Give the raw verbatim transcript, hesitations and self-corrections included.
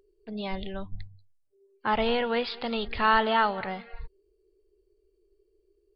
Agnello. Arero estene i cale aure.